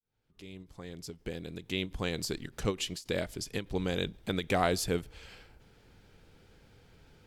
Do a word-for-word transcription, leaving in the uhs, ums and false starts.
game plans have been and the game plans that your coaching staff has implemented and the guys have